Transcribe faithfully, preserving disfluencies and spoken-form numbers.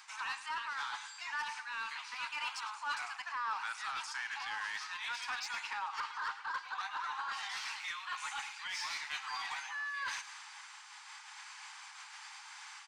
Zephyr, you're not around. Are you getting too close to the cow? That's not sanitary. Don't touch the cow.